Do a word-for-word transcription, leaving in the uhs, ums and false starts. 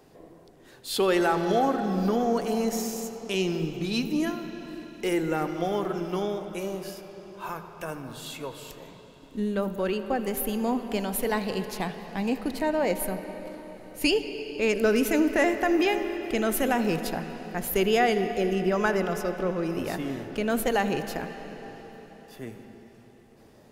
So, el amor no es envidia, el amor no es jactancioso. Los boricuas decimos que no se las echa. ¿Han escuchado eso? ¿Sí? Eh, ¿Lo dicen ustedes también? Que no se las echa. Sería el, el idioma de nosotros hoy día. Sí. Que no se las echa. Sí.